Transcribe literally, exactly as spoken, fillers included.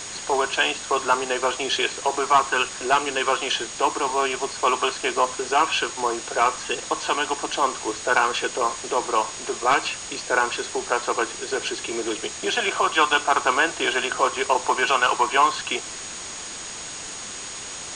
społeczeństwo, dla mnie najważniejszy jest obywatel, dla mnie najważniejsze jest dobro województwa lubelskiego. Zawsze w mojej pracy od samego początku staram się to dobro dbać i staram się współpracować ze wszystkimi ludźmi. Jeżeli chodzi o departamenty, jeżeli chodzi o powierzone obowiązki,